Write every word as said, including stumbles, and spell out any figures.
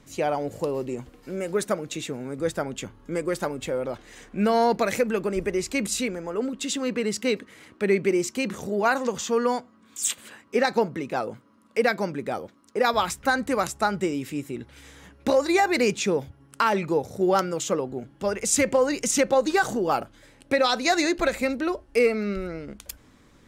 a un juego, tío. Me cuesta muchísimo, me cuesta mucho. Me cuesta mucho, de verdad. No, por ejemplo, con Hyper Escape sí, me moló muchísimo Hyper Escape, pero Hyper Escape jugarlo solo era complicado. Era complicado. Era bastante, bastante difícil. Podría haber hecho algo jugando solo Q. Podría, se, podría, se podía jugar. Pero a día de hoy, por ejemplo, eh,